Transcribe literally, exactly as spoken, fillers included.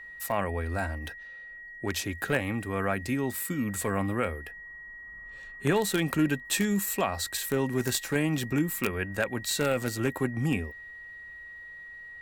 faraway land, which he claimed were ideal food for on the road. He also included two flasks filled with a strange blue fluid that would serve as liquid meal.